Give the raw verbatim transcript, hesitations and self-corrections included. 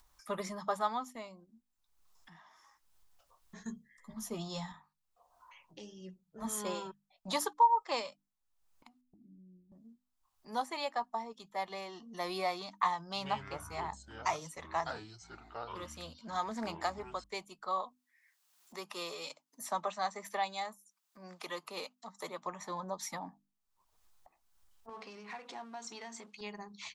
Porque si nos pasamos en... ¿Cómo sería? Eh, no sé. Yo supongo que no sería capaz de quitarle la vida a alguien a menos, menos que sea, sea a alguien cercano. cercano. Pero si nos vamos en el caso hipotético de que son personas extrañas, creo que optaría por la segunda opción. Ok, dejar que ambas vidas se pierdan.